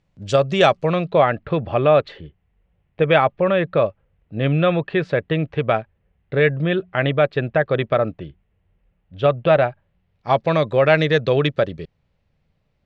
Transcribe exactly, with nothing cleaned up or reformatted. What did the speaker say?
ଯଦି ଆପଣଙ୍କ ଆଣ୍ଠୁ ଭଲ ଅଛି, ତେବେ ଆପଣ ଏକ ନିମ୍ନମୁଖୀ ସେଟିଂ ଥିବା ଟ୍ରେଡ୍‌ମିଲ୍ ଆଣିବା ଚିନ୍ତା କରିପାରନ୍ତି, ଯଦ୍ୱାରା ଆପଣ ଗଡ଼ାଣିରେ ଦୌଡ଼ିପାରିବେ ।